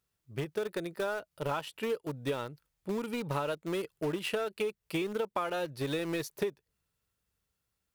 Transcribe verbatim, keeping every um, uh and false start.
भितरकनिका राष्ट्रीय उद्यान पूर्वी भारत में ओडिशा के केंद्रपाड़ा जिले में स्थित